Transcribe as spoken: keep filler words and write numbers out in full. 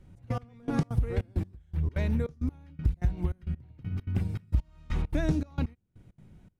Come, my friend, when no man can work. Thank God